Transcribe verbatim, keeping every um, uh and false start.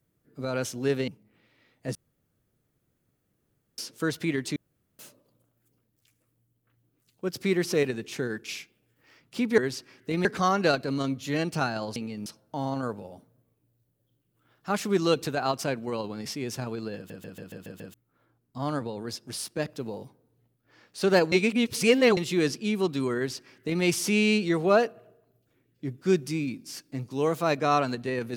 about us living as First Peter two. What's Peter say to the church? Keep yours, they make their conduct among Gentiles honorable. How should we look to the outside world when they see us how we live? Honorable, res- respectable. So that when they see you as evildoers, they may see your what? Your good deeds and glorify God on the day of visitation.